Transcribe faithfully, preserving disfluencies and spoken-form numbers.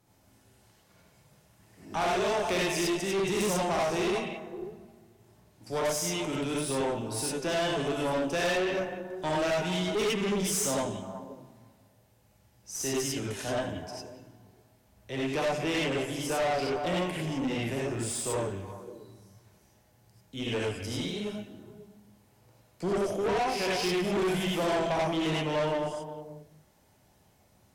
Alors qu'elles étaient désemparées, voici que deux hommes se tinrent devant elles en habits éblouissants. Saisies de crainte, elles gardaient le visage incliné vers le sol. Ils leur dirent: « Pourquoi cherchez-vous le vivant parmi les morts?